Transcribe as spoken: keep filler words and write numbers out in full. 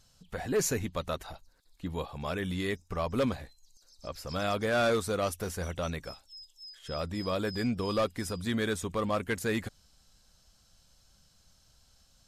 पहले से ही पता था कि वो हमारे लिए एक प्रॉब्लम है। अब समय आ गया है उसे रास्ते से हटाने का। शादी वाले दिन दो लाख की सब्जी मेरे सुपरमार्केट से ही